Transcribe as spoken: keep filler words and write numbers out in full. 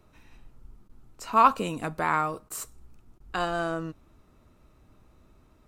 talking about um,